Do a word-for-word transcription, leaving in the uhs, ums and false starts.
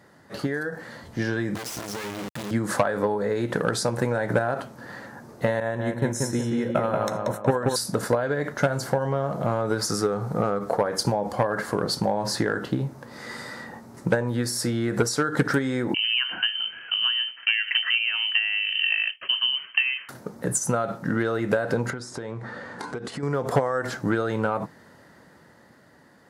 Here, usually this is a U five oh eight or something like that. And you can see, uh, of course, the flyback transformer. Uh, this is a, a quite small part for a small C R T. Then you see the circuitry. It's not really that interesting. The tuner part, really not.